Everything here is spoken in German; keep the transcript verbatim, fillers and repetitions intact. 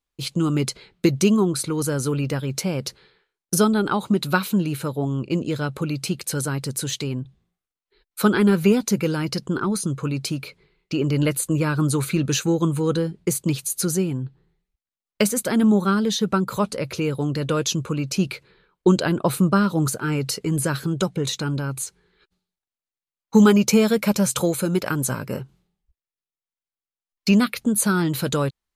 Nicht nur mit bedingungsloser Solidarität, sondern auch mit Waffenlieferungen in ihrer Politik zur Seite zu stehen. Von einer wertegeleiteten Außenpolitik, die in den letzten Jahren so viel beschworen wurde, ist nichts zu sehen. Es ist eine moralische Bankrotterklärung der deutschen Politik und ein Offenbarungseid in Sachen Doppelstandards. Humanitäre Katastrophe mit Ansage. Die nackten Zahlen verdeutlichen,